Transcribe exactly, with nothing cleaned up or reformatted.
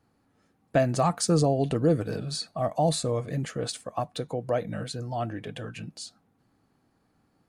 Benzoxazole derivatives are also of interest for optical brighteners in laundry detergents.